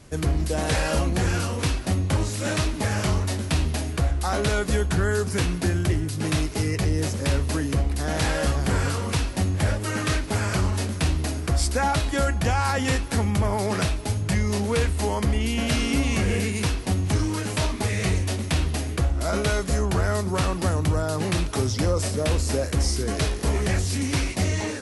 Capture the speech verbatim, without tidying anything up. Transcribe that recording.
Down, down, down, down. I love your curves and believe me, it is every pound, every pound. Stop your diet, come on, do it for me. Do it for me. I love you round, round, round, round, cause you're so sexy.